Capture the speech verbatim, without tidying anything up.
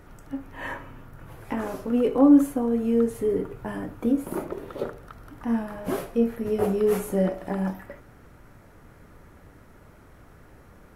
Uh, we also use uh, this uh, if you use uh,